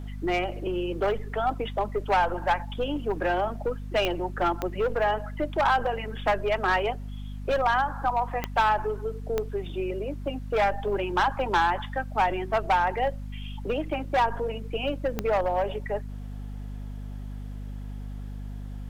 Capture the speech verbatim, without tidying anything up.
né? E dois campos estão situados aqui em Rio Branco, sendo o campus Rio Branco situado ali no Xavier Maia, e lá são ofertados os cursos de licenciatura em matemática, quarenta vagas, licenciatura em ciências biológicas,